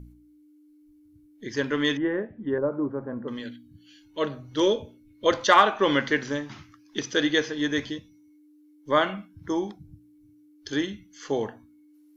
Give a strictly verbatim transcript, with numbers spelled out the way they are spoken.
एक सेंट्रोमियर ये है, ये रहा दूसरा सेंट्रोमियर, और दो और चार क्रोमेटिड्स हैं इस तरीके से। ये देखिए वन टू थ्री फोर,